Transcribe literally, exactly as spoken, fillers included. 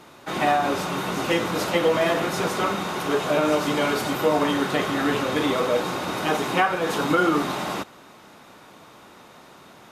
has this cable management system, which I don't know if you noticed before when you were taking your original video, but as the cabinets are moved,